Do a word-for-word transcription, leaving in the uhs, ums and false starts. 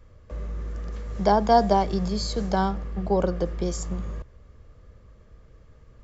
да да да иди сюда города песня